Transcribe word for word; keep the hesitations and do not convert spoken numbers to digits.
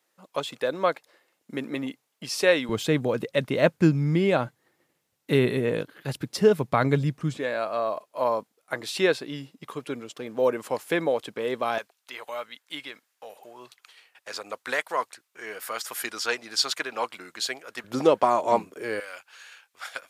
også i Danmark, men, men især i U S A, hvor det, at det er blevet mere øh, respekteret for banker lige pludselig at, at engagere sig i, i kryptoindustrien, hvor det for fem år tilbage var, at det rører vi ikke overhovedet. Altså, når BlackRock øh, først får fedtet sig ind i det, så skal det nok lykkes, ikke? Og det vidner bare om, øh,